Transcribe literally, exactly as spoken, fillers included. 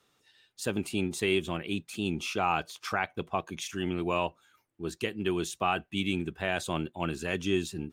seventeen saves on eighteen shots, tracked the puck extremely well, was getting to his spot, beating the pass on, on his edges and